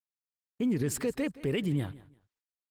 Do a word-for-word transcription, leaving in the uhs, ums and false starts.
ᱤᱧ ᱨᱟᱹᱥᱠᱟᱹᱛᱮ ᱯᱮᱨᱮᱡᱤᱧᱟ᱾